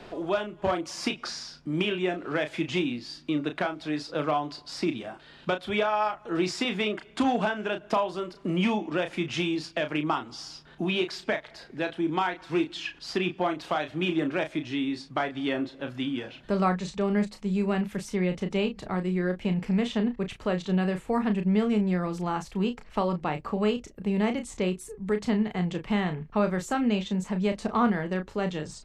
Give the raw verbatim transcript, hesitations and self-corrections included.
one point six million refugees in the countries around Syria. But we are receiving two hundred thousand new refugees every month. We expect that we might reach three point five million refugees by the end of the year. The largest donors to the U N for Syria to date are the European Commission, which pledged another four hundred million euros last week, followed by Kuwait, the United States, Britain, and Japan. However, some nations have yet to honor their pledges.